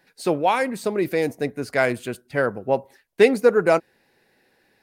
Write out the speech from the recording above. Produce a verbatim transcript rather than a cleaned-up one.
So why do so many fans think this guy is just terrible? Well, things that are done